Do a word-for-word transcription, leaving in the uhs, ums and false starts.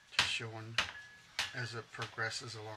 to show as it progresses along.